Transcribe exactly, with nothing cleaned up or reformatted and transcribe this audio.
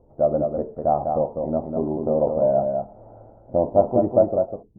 del peccato in assoluto europea. C'è un sacco di